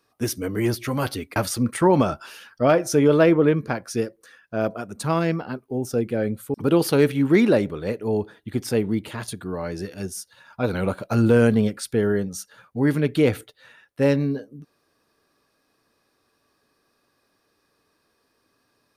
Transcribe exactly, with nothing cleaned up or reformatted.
this memory is traumatic, have some trauma, right? So your label impacts it uh, at the time and also going forward. But also if you relabel it, or you could say recategorize it as, I don't know, like a learning experience or even a gift, then